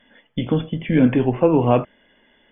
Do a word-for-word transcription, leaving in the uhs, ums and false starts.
Il constitue un terreau favorable